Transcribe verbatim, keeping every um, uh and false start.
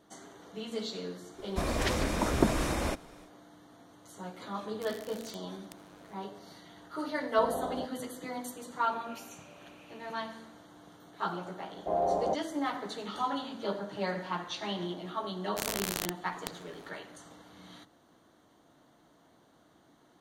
these issues in your school. So I count maybe like fifteen, right? Who here knows somebody who's experienced these problems in their life? Probably everybody. So the disconnect between how many feel prepared to have training and how many know somebody who's been affected is really great.